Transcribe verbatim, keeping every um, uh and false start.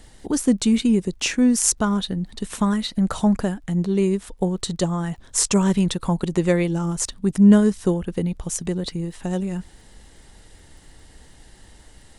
It was the duty of a true Spartan to fight and conquer and live or to die, striving to conquer to the very last, with no thought of any possibility of failure.